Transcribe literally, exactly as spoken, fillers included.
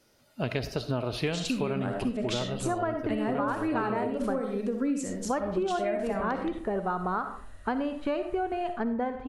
Aquestes narracions foren incorporades a la literatura. વચ્ચેઓને બહારથી કરવામાં અને ચૈત્યોને અંદરથી